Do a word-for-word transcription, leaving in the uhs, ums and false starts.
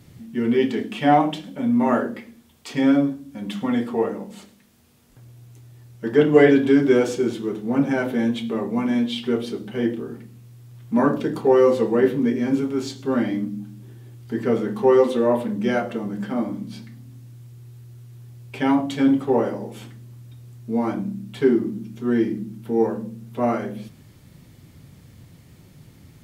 You'll need to count and mark ten and twenty coils. A good way to do this is with one half inch by one inch strips of paper. Mark the coils away from the ends of the spring because the coils are often gapped on the cones. Count ten coils. One, two, three, four, five,